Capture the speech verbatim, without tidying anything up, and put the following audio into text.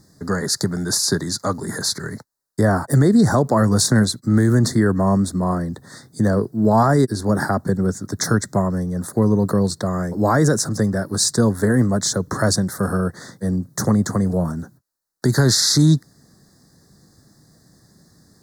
grace given this city's ugly history. Yeah, and maybe help our listeners move into your mom's mind. You know, why is what happened with the church bombing and four little girls dying, why is that something that was still very much so present for her in twenty twenty-one? Because she